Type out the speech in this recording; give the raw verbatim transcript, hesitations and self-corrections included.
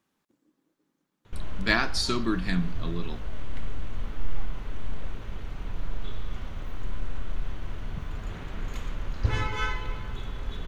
That sobered him a little.